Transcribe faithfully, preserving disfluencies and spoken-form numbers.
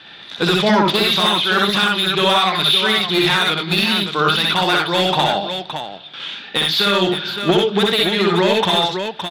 As a former police officer, every time we would go out on the streets, we'd have a meeting first. They call that roll call. And so what, what they do in roll calls,